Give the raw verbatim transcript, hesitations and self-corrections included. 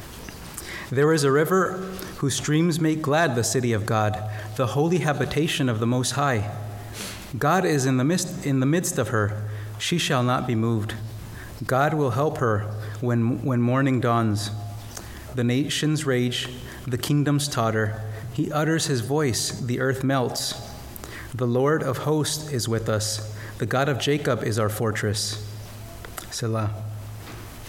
There is a river whose streams make glad the city of God, the holy habitation of the Most High. God is in the midst, in the midst of her. She shall not be moved. God will help her when, when morning dawns. The nations rage, the kingdoms totter. He utters his voice, the earth melts. The Lord of hosts is with us. The God of Jacob is our fortress. Selah.